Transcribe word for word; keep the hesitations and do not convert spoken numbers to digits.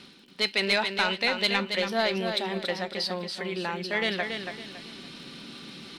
Depende, Depende bastante, bastante de la empresa. Hay muchas empresas que son freelancer en la